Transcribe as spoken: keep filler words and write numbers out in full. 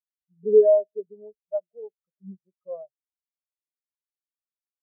Блядь, я думал, всегда голос как у мужика.